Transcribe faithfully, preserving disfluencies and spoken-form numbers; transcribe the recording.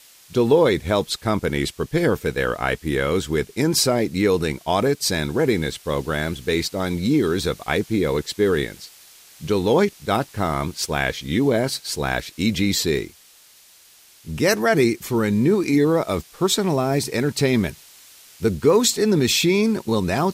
Deloitte helps companies prepare for their I P Os with insight-yielding audits and readiness programs based on years of I P O experience. Deloitte.com slash US slash EGC. Get ready for a new era of personalized entertainment. The Ghost in the Machine will now